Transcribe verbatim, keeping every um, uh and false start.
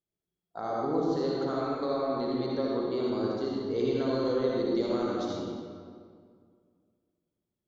ଆବୁ ଶେର୍ ଖାଁଙ୍କ ନିର୍ମିତ ଗୋଟିଏ ମସଜିଦ ଏହି ନଗରରେ ବିଦ୍ୟମାନ ଅଛି।